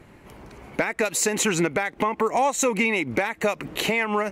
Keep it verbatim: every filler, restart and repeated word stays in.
Backup sensors in the back bumper, also getting a backup camera